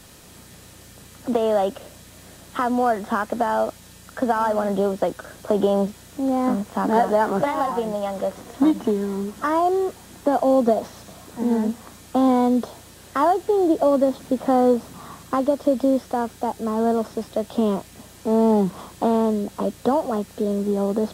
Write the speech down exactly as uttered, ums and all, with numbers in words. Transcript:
they, like, have more to talk about, because all I want to do is, like, play games. Yeah. And talk that, about. That much. But I like being the youngest. Me too. I'm the oldest. Mm-hmm. And I like being the oldest because I get to do stuff that my little sister can't. Mm. And I don't like being the oldest